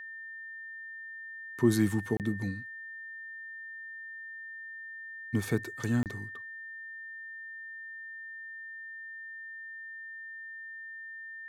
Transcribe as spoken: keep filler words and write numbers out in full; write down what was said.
Posez-vous pour de bon. Ne faites rien d'autre.